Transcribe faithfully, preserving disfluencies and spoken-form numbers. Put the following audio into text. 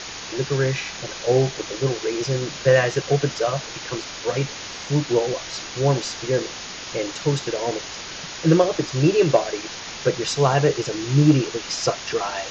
licorice, and oak with a little raisin. But as it opens up, it becomes bright fruit roll-ups, warm spearmint, and toasted almonds. In the mouth, it's medium bodied, but your saliva is immediately sucked dry